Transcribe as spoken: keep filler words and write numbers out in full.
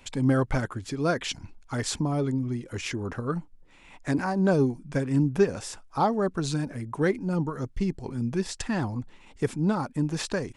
in Mayor Packard's election, I smilingly assured her, and I know that in this I represent a great number of people in this town, if not in the state.